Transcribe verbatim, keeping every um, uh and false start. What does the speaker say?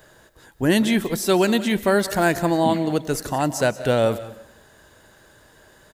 When did you? So when did you first kind of come along with this concept of